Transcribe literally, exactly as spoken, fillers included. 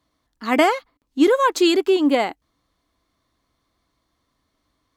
அட! இருவாட்சி இருக்கு இங்க!